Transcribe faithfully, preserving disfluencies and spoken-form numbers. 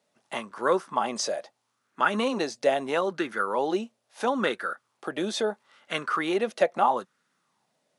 and growth mindset. My name is Daniele Di Veroli, filmmaker, producer, and creative technologist.